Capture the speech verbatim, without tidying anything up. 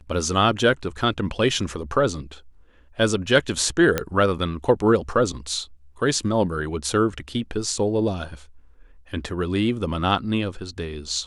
but as an object of contemplation for the present, as objective spirit rather than corporeal presence, Grace Melbury would serve to keep his soul alive and to relieve the monotony of his days.